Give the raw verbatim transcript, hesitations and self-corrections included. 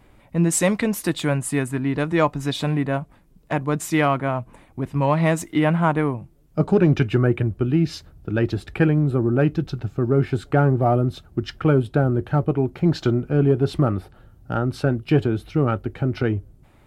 In the same constituency as the leader of the opposition leader, Edward Seaga, with Moorhead's Ian Haddo. According to Jamaican police, the latest killings are related to the ferocious gang violence which closed down the capital, Kingston, earlier this month and sent jitters throughout the country.